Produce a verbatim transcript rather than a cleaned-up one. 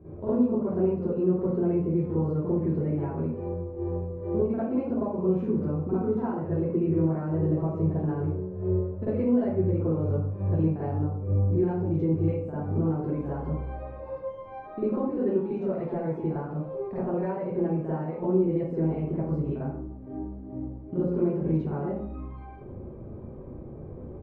ogni comportamento inopportunamente virtuoso compiuto dai diavoli. Un dipartimento poco conosciuto, ma cruciale per l'equilibrio morale delle forze infernali, perché nulla è più pericoloso, per l'inferno, di un atto di gentilezza non autorizzato. Il compito dell'ufficio è chiaro e spietato: catalogare e penalizzare ogni deviazione etica positiva. Lo strumento principale?